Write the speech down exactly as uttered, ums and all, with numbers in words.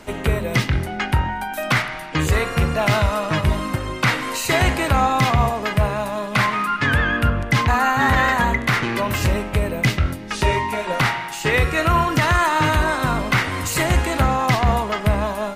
Get it. Shake it down. Shake it all around. I'm gonna shake it up. Shake it up. Shake it on down. Shake it all around.